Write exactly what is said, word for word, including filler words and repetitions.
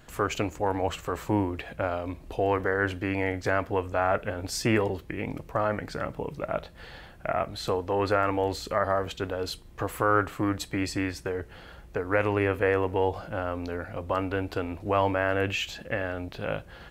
first and foremost for food. Um, polar bears being an example of that, and seals being the prime example of that. Um, so those animals are harvested as preferred food species. They're they're readily available. Um, they're abundant and well managed, and uh,